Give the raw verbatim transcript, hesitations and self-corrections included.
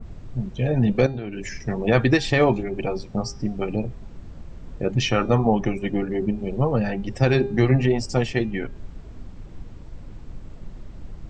Yani ben de öyle düşünüyorum. Ya bir de şey oluyor birazcık, nasıl diyeyim böyle. Ya dışarıdan mı o gözle görülüyor bilmiyorum ama yani gitarı görünce insan şey diyor.